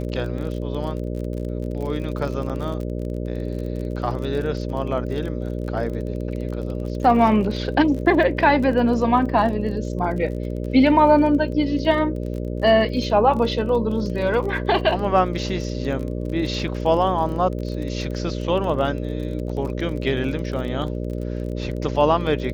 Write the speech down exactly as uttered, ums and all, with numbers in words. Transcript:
gelmiyoruz. O zaman bu oyunun kazananı e, kahveleri ısmarlar diyelim mi? Kaybedeni niye kazanırsın? Tamamdır. Kaybeden o zaman kahveleri ısmarlıyor. Bilim alanında gireceğim. Ee, inşallah başarılı oluruz diyorum. Ama ben bir şey isteyeceğim. Bir şık falan anlat. Şıksız sorma. Ben e, korkuyorum. Gerildim şu an ya. Şıklı falan verecek.